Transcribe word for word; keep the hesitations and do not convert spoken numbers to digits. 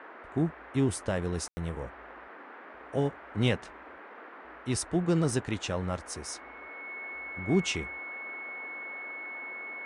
и уставилась на него. «О, нет!» – испуганно закричал нарцисс. «Гуччи!»